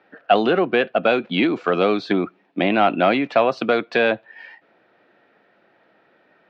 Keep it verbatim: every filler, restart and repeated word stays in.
a little bit about you for those who may not know you. Tell us about uh,